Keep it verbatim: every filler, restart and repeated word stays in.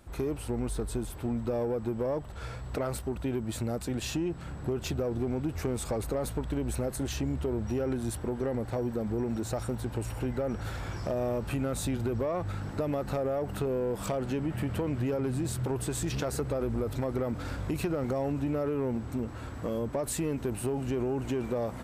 ქებს, რომელსაც ეს რთული დაავადება აქვთ, ტრანსპორტირების ნაწილში, გვერდში დავდგმოდით ჩვენს ხალხს ტრანსპორტირების ნაწილში, იმიტომ რომ დიალიზის პროგრამა თავიდან ბოლომდე სახელმწიფოს მხრიდან ფინანსირდება და მათ არ აქვთ ხარჯები თვითონ დიალიზის პროცესის ჩასატარებლად, მაგრამ იქედან გამომდინარე, რომ პაციენტებს ზოგჯერ ორჯერ და